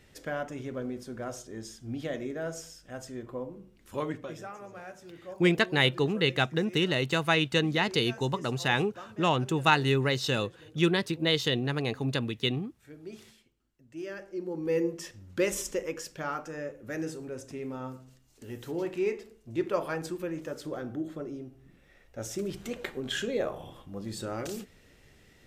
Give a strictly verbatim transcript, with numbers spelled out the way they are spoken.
Experte hier bei mir zu Gast ist Michael Ehlers. Herzlich willkommen. Nguyên tắc này cũng đề cập đến tỷ lệ cho vay trên giá trị của bất động sản Loan to Value Ratio United Nations năm hai không một chín. Der im Moment beste Experte, wenn es um das Thema Rhetorik geht. Gibt auch rein zufällig dazu ein Buch von ihm, das ziemlich dick und schwer auch, muss ich sagen.